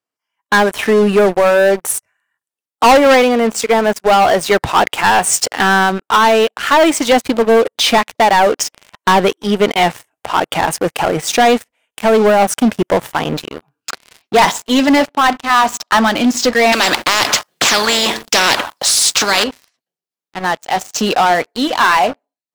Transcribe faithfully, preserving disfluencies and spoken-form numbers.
um, through your words, all your writing on Instagram as well as your podcast. Um, I highly suggest people go check that out, uh, the Even If podcast with Kelly Strife. Kelly, where else can people find you? Yes, Even If podcast. I'm on Instagram. I'm at kelly dot strife, and that's S T R E I